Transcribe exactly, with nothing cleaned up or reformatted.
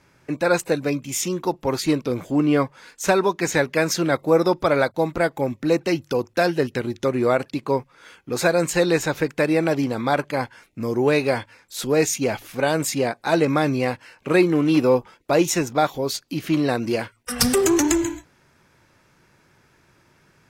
hasta el veinticinco por ciento en junio, salvo que se alcance un acuerdo para la compra completa y total del territorio ártico. Los aranceles afectarían a Dinamarca, Noruega, Suecia, Francia, Alemania, Reino Unido, Países Bajos y Finlandia.